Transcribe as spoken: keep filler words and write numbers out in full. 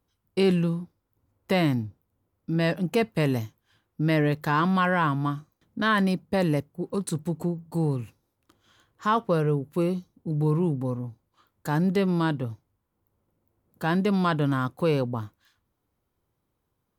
elu ten nke Pele mere ka a mara ama naanị Pele otu puku goolu. Ha kwere ukwe ugboro ugboro ka ndị mmadụ ka ndị mmadụ na-akụ ịgba